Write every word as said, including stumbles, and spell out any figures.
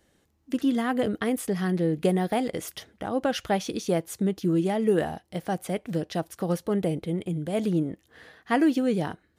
Wie die Lage im Einzelhandel generell ist, darüber spreche ich jetzt mit Julia Löhr, F A Z-Wirtschaftskorrespondentin in Berlin. Hallo Julia.